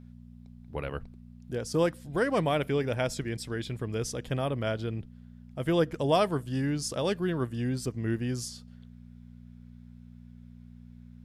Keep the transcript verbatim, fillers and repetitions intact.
whatever. Yeah, so like right in my mind, I feel like that has to be inspiration from this. I cannot imagine. I feel like a lot of reviews. I like reading reviews of movies.